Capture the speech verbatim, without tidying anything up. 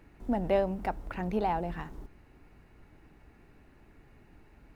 เหมือนเดิมกับครั้งที่แล้วเลยค่ะ